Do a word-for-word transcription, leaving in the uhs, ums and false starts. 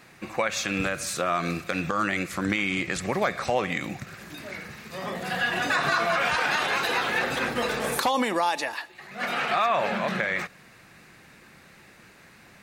question that's um, been burning for me is, what do I call you? Call me Raja. Oh, okay.